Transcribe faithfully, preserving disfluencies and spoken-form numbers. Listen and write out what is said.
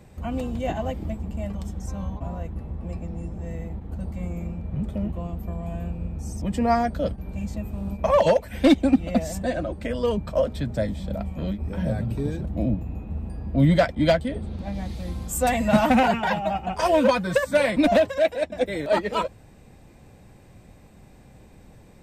I mean, yeah, I like making candles, so I like making music, cooking, okay. going for runs. What you know how to cook? Haitian food. Oh, okay. You know yeah. what I'm saying? Okay, little culture type shit. I feel you. I had kids. Ooh. Well, you got you got kids? I got three. Say no. I was about to say.